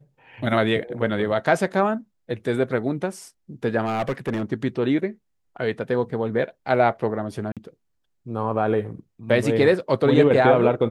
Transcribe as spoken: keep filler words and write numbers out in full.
Bueno, Die- bueno, Diego, acá se acaban el test de preguntas. Te llamaba porque tenía un tipito libre. Ahorita tengo que volver a la programación habitual. No, dale. Entonces, si Muy, quieres, otro muy día te divertido hablar hablo.